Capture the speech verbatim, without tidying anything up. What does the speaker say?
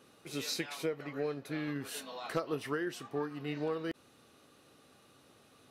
There's a six seventy-one two Cutlass rear support. You need one of these.